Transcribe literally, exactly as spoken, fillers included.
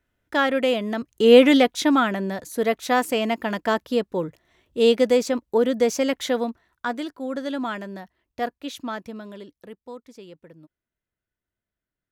ക്കാരുടെ എണ്ണം ഏഴുലക്ഷമാണെന്ന് സുരക്ഷാസേന കണക്കാക്കിയപ്പോൾ ഏകദേശം ഒരു ദശലക്ഷവും അതിൽ കൂടുതലുമാണെന്ന് ടർക്കിഷ് മാധ്യമങ്ങളിൽ റിപ്പോർട്ട് ചെയ്യപ്പെടുന്നു.